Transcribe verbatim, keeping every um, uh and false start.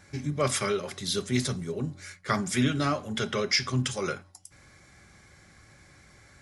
Nach dem Überfall auf die Sowjetunion kam Wilna unter deutsche Kontrolle.